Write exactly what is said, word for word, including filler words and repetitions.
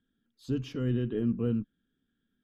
situated in Bryn